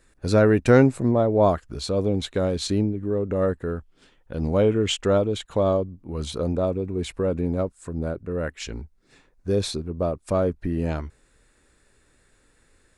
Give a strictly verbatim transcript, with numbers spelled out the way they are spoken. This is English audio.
As I returned from my walk, the southern sky seemed to grow darker, and lighter stratus cloud was undoubtedly spreading up from that direction. This at about five p.m.